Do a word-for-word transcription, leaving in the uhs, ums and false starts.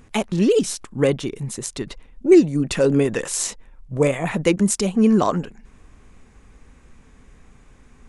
At least, Reggie insisted. Will you tell me this? Where have they been staying in London?